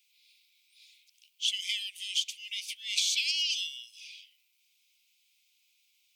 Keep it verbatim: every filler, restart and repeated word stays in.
So here in verse twenty-three, so